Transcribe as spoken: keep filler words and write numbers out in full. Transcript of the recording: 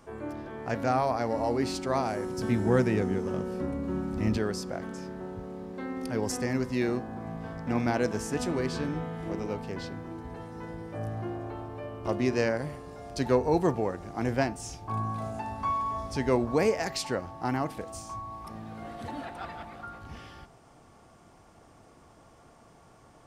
I vow I will always strive to be worthy of your love and your respect. I will stand with you no matter the situation or the location. I'll be there to go overboard on events, to go way extra on outfits.